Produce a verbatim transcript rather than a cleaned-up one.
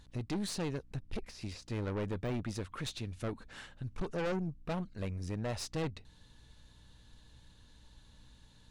They do say that the pixies steal away the babies of Christian folk and put their own bantlings in their stead.